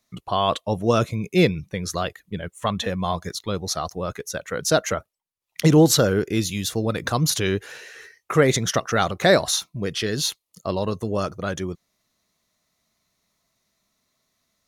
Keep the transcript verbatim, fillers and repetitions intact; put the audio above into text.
part of working in things like, you know, frontier markets, global south work, et cetera, et cetera. It also is useful when it comes to creating structure out of chaos, which is a lot of the work that I do with